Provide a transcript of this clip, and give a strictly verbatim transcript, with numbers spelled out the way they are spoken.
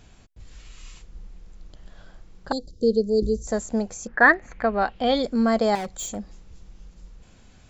как переводится с мексиканского эль мариачи